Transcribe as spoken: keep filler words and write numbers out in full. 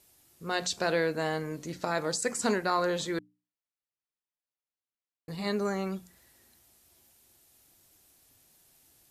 much better than the five or six hundred dollars you would handling.